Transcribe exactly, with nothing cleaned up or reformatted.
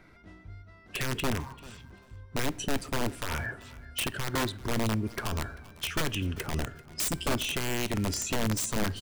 Counting off. nineteen twenty-five. Chicago's brimming with color, trudging color, seeking shade in the searing summer